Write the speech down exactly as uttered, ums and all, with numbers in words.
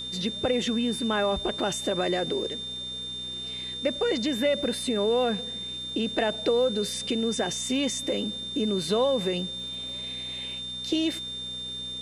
de prejuízo maior para a classe trabalhadora. Depois dizer para o senhor e para todos que nos assistem e nos ouvem que